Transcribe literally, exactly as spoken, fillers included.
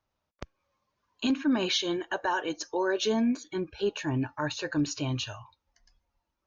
Information about its origins and patron are circumstantial.